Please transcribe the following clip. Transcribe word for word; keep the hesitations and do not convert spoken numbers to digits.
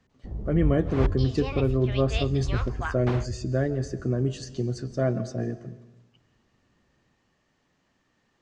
Помимо этого, Комитет провел два совместных официальных заседания с Экономическим и социальным советом.